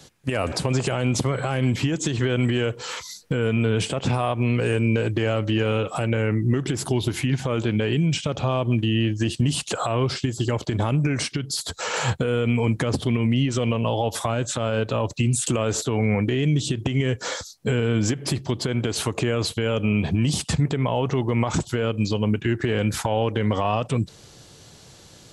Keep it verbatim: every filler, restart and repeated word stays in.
Ja, zwanzig einundvierzig werden wir eine Stadt haben, in der wir eine möglichst große Vielfalt in der Innenstadt haben, die sich nicht ausschließlich auf den Handel stützt ähm, und Gastronomie, sondern auch auf Freizeit, auf Dienstleistungen und ähnliche Dinge. Äh, siebzig Prozent des Verkehrs werden nicht mit dem Auto gemacht werden, sondern mit Ö P N V, dem Rad und